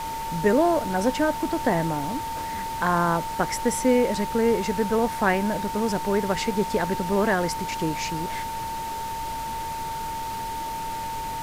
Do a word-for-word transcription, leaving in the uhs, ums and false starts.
Bylo na začátku to téma a pak jste si řekli, že by bylo fajn do toho zapojit vaše děti, aby to bylo realističtější.